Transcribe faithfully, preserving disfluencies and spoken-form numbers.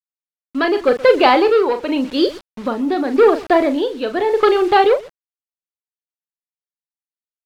మన కొత్త gallery opening కి వంద మంది వస్తారని ఎవరనుకొని ఉంటారు?